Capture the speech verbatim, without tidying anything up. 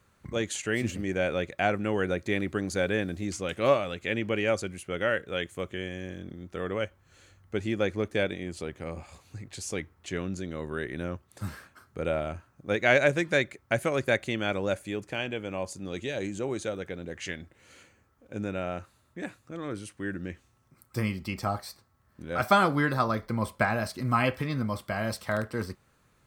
like strange to me that like out of nowhere, like Danny brings that in and he's like, oh, like anybody else, I'd just be like, all right, like fucking throw it away. But he like looked at it and he's like, oh, like just like jonesing over it, you know? But uh, like I, I think like I felt like that came out of left field kind of, and all of a sudden like, yeah, he's always had like an addiction. And then uh, yeah, I don't know, it's just weird to me. Then he detoxed. Yeah. I found it weird how like the most badass, in my opinion, the most badass character is the